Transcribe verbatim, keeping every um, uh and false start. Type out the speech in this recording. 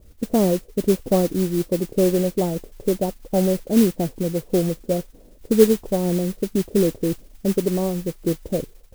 Besides, it was quite easy for the children of light to adapt almost any fashionable form of dress to the requirements of utility and the demands of good taste.